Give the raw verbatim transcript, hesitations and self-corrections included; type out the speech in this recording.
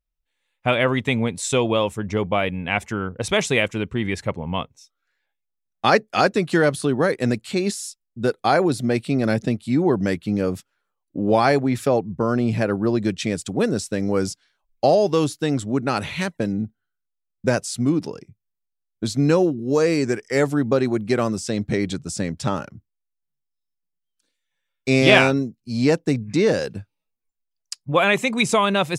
how everything went so well for Joe Biden after, especially after the previous couple of months. I, I think you're absolutely right. And the case that I was making, and I think you were making, of why we felt Bernie had a really good chance to win this thing was all those things would not happen that smoothly. There's no way that everybody would get on the same page at the same time. And yeah. yet they did. Well, and I think we saw enough,